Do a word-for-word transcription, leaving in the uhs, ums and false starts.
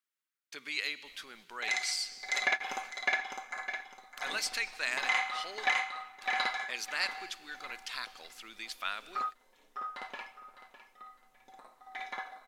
to be able to embrace. And let's take that and hold it as that which we're going to tackle through these five weeks.